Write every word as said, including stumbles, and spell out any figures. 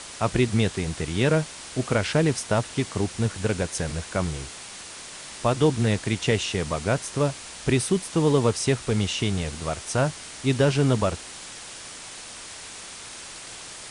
а предметы интерьера украшали вставки крупных драгоценных камней. Подобное кричащее богатство присутствовало во всех помещениях дворца и даже на борту.